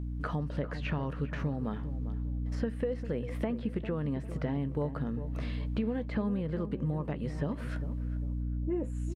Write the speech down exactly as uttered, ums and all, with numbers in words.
complex childhood trauma. So firstly, thank you for joining us today and welcome. Do you want to tell me a little bit more about yourself? Yes.